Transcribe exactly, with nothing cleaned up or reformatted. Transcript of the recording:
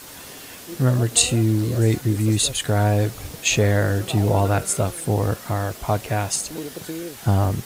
Remember to rate, review, subscribe, share, do all that stuff for our podcast. Um,